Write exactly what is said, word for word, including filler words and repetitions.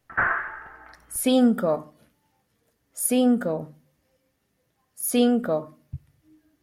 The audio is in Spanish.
cinco, cinco, cinco.